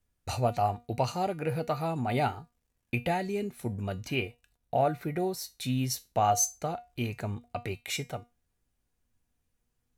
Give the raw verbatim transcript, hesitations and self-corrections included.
भवताम् उपाहारगृहतः मया Italian food मध्ये आल्फिडोस् चीस् पास्ता एकम् अपेक्षितम्।